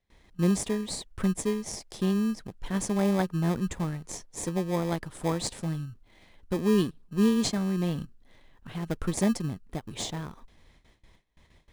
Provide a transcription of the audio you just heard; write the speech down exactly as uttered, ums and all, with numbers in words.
Ministers, princes, kings will pass away like mountain torrents, civil war like a forest flame. But we, we shall remain. I have a presentiment that we shall.